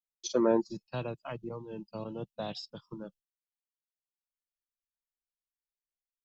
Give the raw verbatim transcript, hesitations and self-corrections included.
من زودتر از ایام امتحانات درس بخونم.